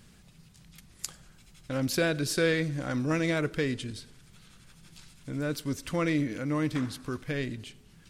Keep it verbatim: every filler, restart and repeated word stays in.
And I'm sad to say I'm running out of pages. And that's with twenty anointings per page.